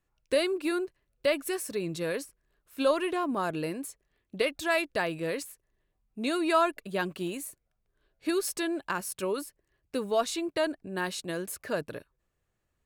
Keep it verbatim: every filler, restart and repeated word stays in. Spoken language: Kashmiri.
تٔمۍ گِیُونٛد ٹیگزس rangers, Florida مارلنز، Detroit tigers, New York ینکیز، Houston ایسٹروز تہٕ واشنگٹن نیشنلز خٲطرٕ۔